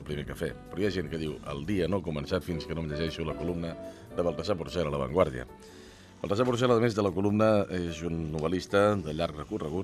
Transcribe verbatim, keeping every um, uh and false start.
el primer cafè. Però hi ha gent que diu el dia no ha començat fins que no em llegeixo la columna de Baltasar Porcel a La Vanguardia. Baltasar Porcel, a més de la columna, és un novel·lista de llarg recorregut